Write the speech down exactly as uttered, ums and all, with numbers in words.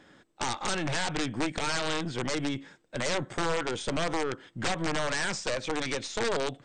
uh, uninhabited Greek islands or maybe an airport or some other government-owned assets are going to get sold